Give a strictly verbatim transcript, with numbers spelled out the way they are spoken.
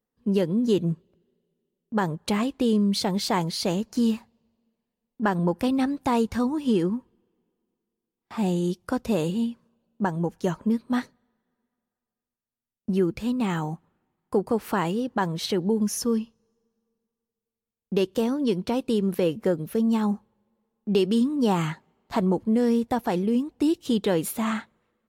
nhẫn nhịn, bằng trái tim sẵn sàng sẻ chia, bằng một cái nắm tay thấu hiểu, hay có thể bằng một giọt nước mắt. Dù thế nào cũng không phải bằng sự buông xuôi. Để kéo những trái tim về gần với nhau, để biến nhà thành một nơi ta phải luyến tiếc khi rời xa,